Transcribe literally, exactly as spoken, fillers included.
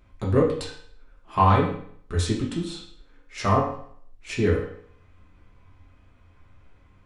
abrupt, high, precipitous, sharp, sheer.